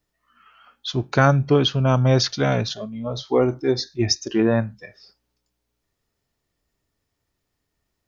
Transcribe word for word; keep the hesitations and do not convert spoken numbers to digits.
Su canto es una mezcla de sonidos fuertes y estridentes.